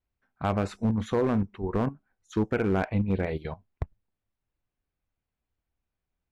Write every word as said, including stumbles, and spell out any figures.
Havas unusolan turon super la enirejo.